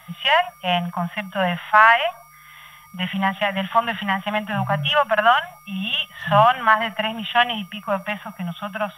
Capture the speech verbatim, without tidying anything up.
el concepto de F A E, de financia, del Fondo de Financiamiento Educativo, perdón, y son más de tres millones y pico de pesos que nosotros